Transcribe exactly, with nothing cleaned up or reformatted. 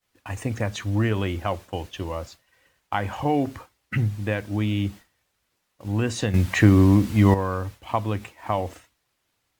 I think that's really helpful to us. I hope that we listen to your public health